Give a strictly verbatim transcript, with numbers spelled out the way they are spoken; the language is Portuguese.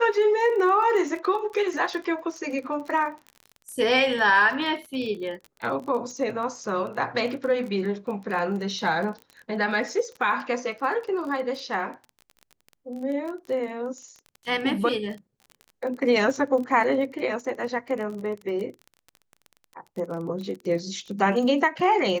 são de menores. Como que eles acham que eu consegui comprar? Sei lá, minha filha. É um povo sem noção. Ainda bem que proibiram de comprar, não deixaram. Ainda mais esses parques, assim, é claro que não vai deixar. Meu Deus. É, minha Bo- filha. Criança com cara de criança ainda já querendo beber. Ah, pelo amor de Deus, estudar ninguém tá querendo.